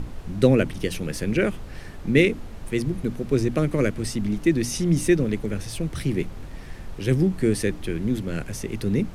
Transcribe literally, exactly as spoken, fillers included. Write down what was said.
dans l'application Messenger, mais Facebook ne proposait pas encore la possibilité de s'immiscer dans les conversations privées. J'avoue que cette news m'a assez étonné.